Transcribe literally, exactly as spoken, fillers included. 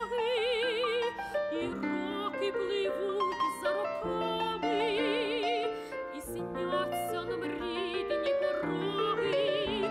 І роки пливуть за роками, і синяться нам рідні пороги.